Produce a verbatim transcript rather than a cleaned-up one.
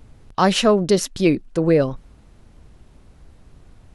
I shall dispute the will.